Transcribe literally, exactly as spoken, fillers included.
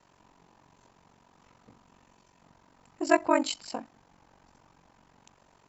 закончится